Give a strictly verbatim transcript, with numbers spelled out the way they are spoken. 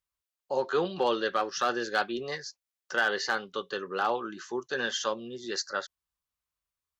O que un vol de pausades gavines, travessant tot el blau, li furten els somnis i els traspassen.